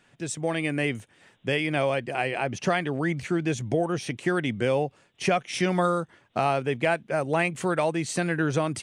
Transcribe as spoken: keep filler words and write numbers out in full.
this morning, and they've, they, you know, I, I, I was trying to read through this border security bill. Chuck Schumer, uh, they've got uh, Langford, all these senators on T